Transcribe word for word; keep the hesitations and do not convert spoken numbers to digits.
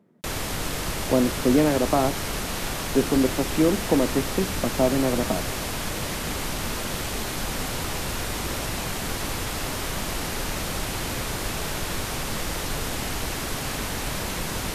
Quan es feien agrapats, les conversacions com aquestes passaven a grapats.